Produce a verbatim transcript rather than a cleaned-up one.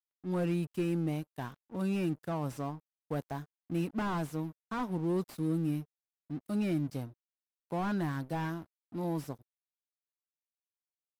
nwere ike ime ka onye nke ọzọ kweta. N'ikpeazụ, ha hụrụ otu onye onye njem ka ọ na-aga n'ụzọ